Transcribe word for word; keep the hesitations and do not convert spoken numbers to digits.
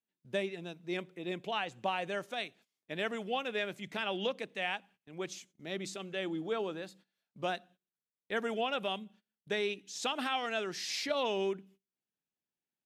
They, and the, it implies by their faith. And every one of them, if you kind of look at that, in which maybe someday we will with this, but every one of them, they somehow or another showed